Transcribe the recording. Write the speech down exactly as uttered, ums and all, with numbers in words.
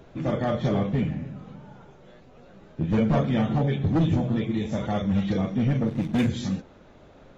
सरकार चलाते हैं तो जनता की आंखों में धूल झोंकने के लिए सरकार नहीं चलाते हैं, बल्कि दृढ़ संकल्प